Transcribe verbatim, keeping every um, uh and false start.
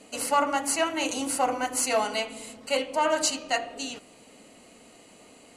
di formazione e informazione che il Polo Città Attiva